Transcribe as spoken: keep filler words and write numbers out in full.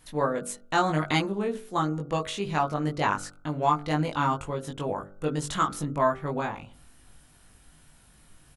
words, Eleanor angrily flung the book she held on the desk and walked down the aisle towards the door, but Miss Thompson barred her way.